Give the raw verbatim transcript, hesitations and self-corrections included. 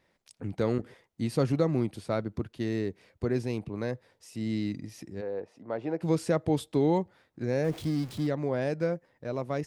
Então, isso ajuda muito, sabe? Porque, por exemplo, né? Se, se- eh, se- imagina que você apostou, né, que, que a moeda ela vai